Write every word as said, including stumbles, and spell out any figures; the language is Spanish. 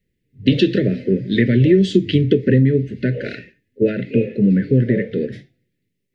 Dicho trabajo le valió su quinto premio Butaca, cuarto como mejor director.